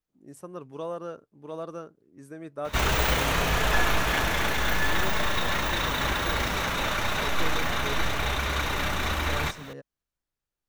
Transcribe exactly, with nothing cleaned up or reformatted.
İnsanlar buralarda buralarda izlemeyi daha çok